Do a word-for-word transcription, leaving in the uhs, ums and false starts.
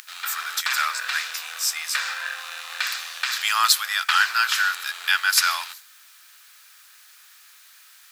for the two thousand nineteen season. To be honest with you, I'm not sure if the M S L